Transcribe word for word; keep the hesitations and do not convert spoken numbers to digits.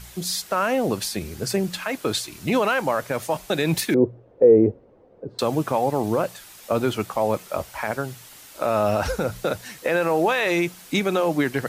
style of scene, the same type of scene. You and I, Mark, have fallen into a, some would call it a rut. Others would call it a pattern. Uh, and in a way, even though we're different